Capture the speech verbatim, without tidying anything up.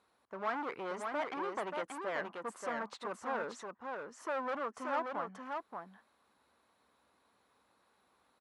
The wonder is the wonder that anybody is gets that there anybody gets with there so much to oppose, so, much to oppose, so little to, so help, little one. to help one.